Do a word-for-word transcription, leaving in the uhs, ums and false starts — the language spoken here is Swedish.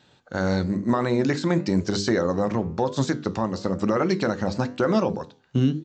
Man är liksom inte intresserad av en robot som sitter på andra sidan, för då hade jag lika gärna kunnat snacka med en robot. Mm.